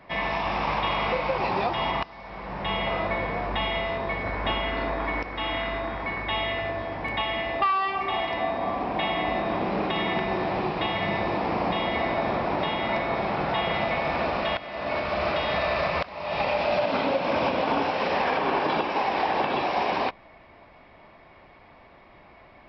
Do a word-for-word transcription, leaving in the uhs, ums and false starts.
천천히요?